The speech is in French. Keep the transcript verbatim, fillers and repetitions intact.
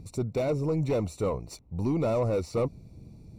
To dazzling gemstones, Blue Nile has some